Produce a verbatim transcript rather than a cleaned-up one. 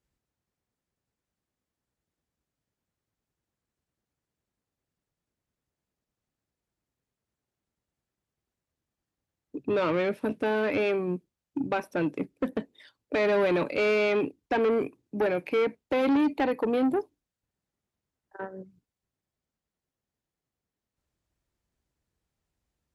No, a mí me falta em, bastante. Pero bueno, em, también, bueno, ¿qué peli te recomiendo? Ah,